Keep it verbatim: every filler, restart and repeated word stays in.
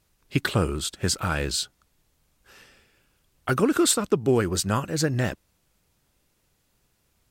He closed his eyes. Argolicos thought the boy was not as inept